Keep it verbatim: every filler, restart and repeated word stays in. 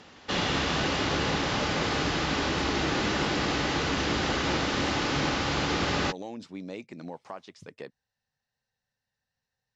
The more loans we make and the more projects that get